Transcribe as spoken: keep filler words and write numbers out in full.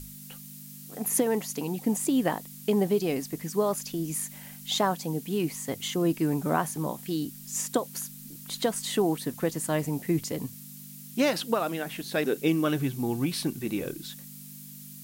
It's so interesting, and you can see that in the videos, because whilst he's shouting abuse at Shoigu and Gerasimov, he stops just short of criticising Putin. Yes, well, I mean, I should say that in one of his more recent videos,